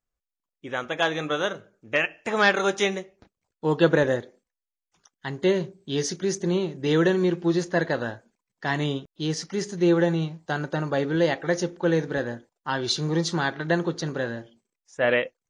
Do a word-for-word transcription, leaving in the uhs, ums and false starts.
ఇదంతా కాదు కానీ బ్రదర్, డైరెక్ట్ గా మ్యాటర్కి వచ్చేయండి. ఓకే బ్రదర్, అంటే యేసుక్రీస్తుని దేవుడని మీరు పూజిస్తారు కదా, కానీ యేసుక్రీస్తు దేవుడని తను తను బైబిల్లో ఎక్కడా చెప్పుకోలేదు బ్రదర్. ఆ విషయం గురించి మాట్లాడడానికి వచ్చాను బ్రదర్. సరే,